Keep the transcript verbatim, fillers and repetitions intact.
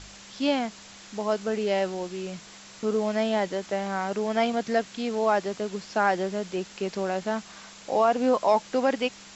ये है, बहुत बढ़िया है वो भी। रोना ही आ जाता है, हाँ रोना ही, मतलब कि वो आ जाता है, गुस्सा आ जाता है देख के थोड़ा सा। और भी अक्टूबर देख।